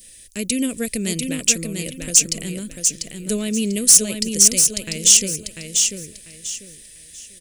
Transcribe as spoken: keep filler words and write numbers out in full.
I do not recommend matrimony at present to Emma, though I mean no slight to the state, I assure you.